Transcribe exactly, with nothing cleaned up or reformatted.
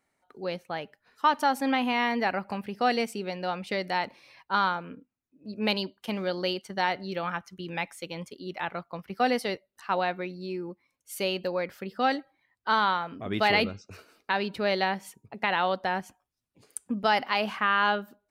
with like hot sauce in my hand, arroz con frijoles, even though I'm sure that um, many can relate to that. You don't have to be Mexican to eat arroz con frijoles, or however you say the word frijol. Um, habichuelas. But I, habichuelas, caraotas. But I have